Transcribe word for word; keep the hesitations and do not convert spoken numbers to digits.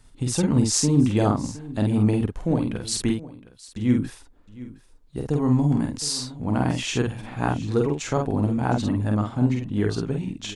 He certainly seemed young, and he made a point of speaking of youth. Yet there were moments when I should have had little trouble in imagining him a hundred years of age.